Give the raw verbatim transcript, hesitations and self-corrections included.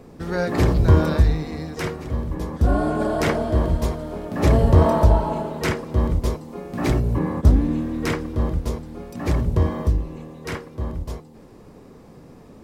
Recognize.